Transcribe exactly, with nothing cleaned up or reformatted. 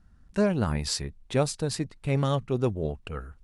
There lies it, just as it came out of the water.